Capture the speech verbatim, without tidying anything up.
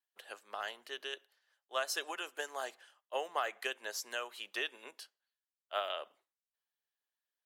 have minded it less. It would have been like, oh my goodness, no he didn't. Uh,